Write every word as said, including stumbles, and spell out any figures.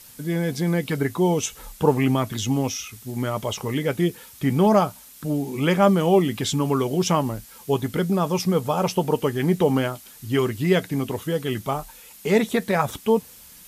Έτσι είναι κεντρικός προβληματισμός που με απασχολεί, γιατί την ώρα που λέγαμε όλοι και συνομολογούσαμε ότι πρέπει να δώσουμε βάρος στον πρωτογενή τομέα, γεωργία, κτηνοτροφία κλπ, έρχεται αυτό